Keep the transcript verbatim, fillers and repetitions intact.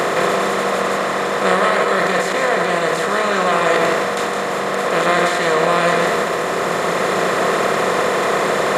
But right where it gets here again, it's really like there's actually a light